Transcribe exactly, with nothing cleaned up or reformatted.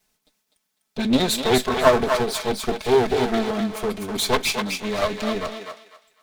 The newspaper articles had prepared everyone for the reception of the idea.